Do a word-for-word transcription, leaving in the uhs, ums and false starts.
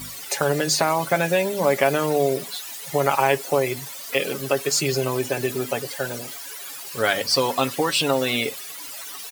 tournament style kind of thing. Like I know when I played, it, like the season always ended with like a tournament. Right. So unfortunately,